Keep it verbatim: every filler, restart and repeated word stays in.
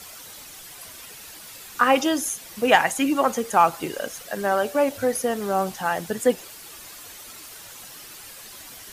I just, but yeah, I see people on TikTok do this, and they're like, right person, wrong time. But it's like,